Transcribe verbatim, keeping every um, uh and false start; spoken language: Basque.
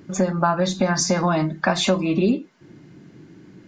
zen babespean zegoen Khaxoggiri?